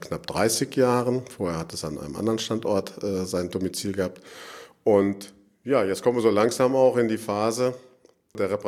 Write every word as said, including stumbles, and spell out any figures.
knapp dreißig Jahren. Vorher hat es an einem anderen Standort äh, sein Domizil gehabt. Und ja, jetzt kommen wir so langsam auch in die Phase der Reparatur.